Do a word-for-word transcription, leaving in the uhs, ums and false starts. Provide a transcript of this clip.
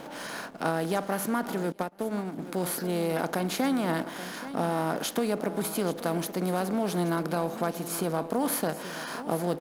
я просматриваю потом после окончания, что я пропустила, потому что невозможно иногда ухватить все вопросы. Вот.